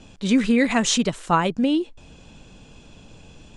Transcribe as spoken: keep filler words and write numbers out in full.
Did you hear how she defied me?